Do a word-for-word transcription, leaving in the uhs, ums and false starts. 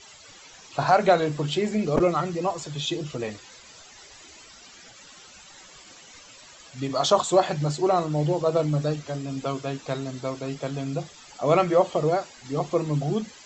فهرجع للبورشيزنج اقول له انا عندي نقص في الشيء الفلاني. بيبقى شخص واحد مسؤول عن الموضوع بدل ما ده يتكلم ده وده يتكلم ده وده يتكلم ده. اولا بيوفر وقت، بيوفر مجهود،